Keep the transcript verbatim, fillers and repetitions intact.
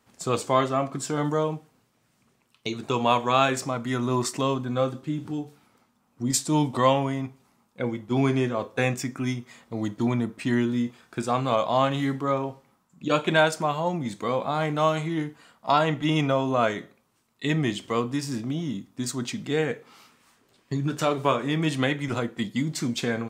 So as far as I'm concerned, bro, even though my rise might be a little slow than other people, we still growing and we doing it authentically and we doing it purely. Cause I'm not on here, bro. Y'all can ask my homies, bro. I ain't on here. I ain't being no like image, bro. This is me. This is what you get. You can talk about image, maybe like the YouTube channel.